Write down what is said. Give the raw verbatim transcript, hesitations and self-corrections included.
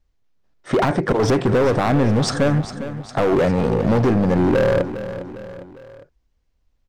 في عارف كawasaki دوت عامل نسخة او يعني موديل من ال